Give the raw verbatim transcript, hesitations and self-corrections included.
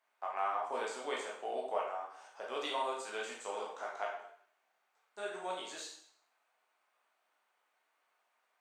堂啊，或者是卫城博物馆啊，很多地方都值得去走走看看的。那如果你是